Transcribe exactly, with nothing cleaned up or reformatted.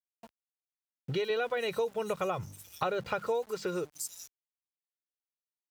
गेलेलाबायनायखौ बन्द खालाम आरो थाखोआव गोसो हो।